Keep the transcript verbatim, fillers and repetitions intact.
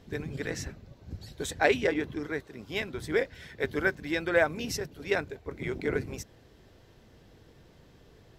usted no ingresa. Entonces ahí ya yo estoy restringiendo, ¿sí ve? Estoy restringiéndole a mis estudiantes porque yo quiero es mis